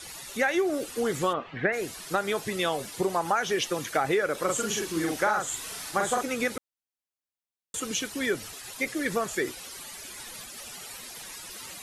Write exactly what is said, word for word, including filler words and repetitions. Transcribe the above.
E aí o, o Ivan vem, na minha opinião, por uma má gestão de carreira, para substituir o Cássio, mas só que ninguém foi substituído. O que, que o Ivan fez?